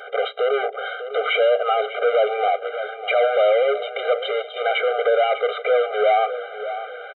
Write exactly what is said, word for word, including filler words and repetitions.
V prostoru to vše nás bude zajímat. Čau Leo, díky za přijetí našeho moderátorského dua.